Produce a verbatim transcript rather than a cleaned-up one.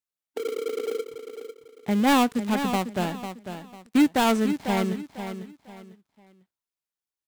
And now to talk about the two thousand ten